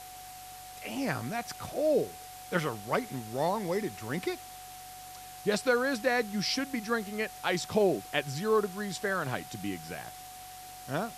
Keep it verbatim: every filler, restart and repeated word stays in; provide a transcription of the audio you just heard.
Damn, that's cold. There's a right and wrong way to drink it? Yes, there is, Dad. You should be drinking it ice cold, at zero degrees Fahrenheit to be exact. Huh?